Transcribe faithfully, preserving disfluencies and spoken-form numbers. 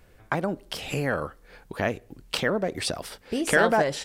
I don't care. Okay. Care about yourself. Be care selfish.